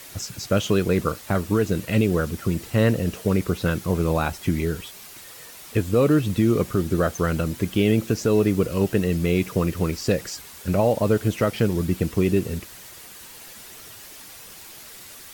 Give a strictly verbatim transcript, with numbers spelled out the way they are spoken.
especially labor, have risen anywhere between ten and twenty percent over the last two years. If voters do approve the referendum, the gaming facility would open in May twenty twenty-six, and all other construction would be completed in